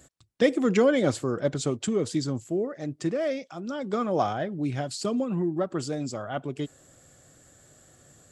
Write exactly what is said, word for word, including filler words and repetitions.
Thank you for joining us for episode two of season four. And today, I'm not going to lie, we have someone who represents our application